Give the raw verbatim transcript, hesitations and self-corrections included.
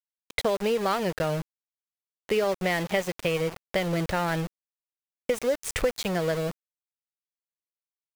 told me long ago." The old man hesitated, then went on, his lips twitching a little.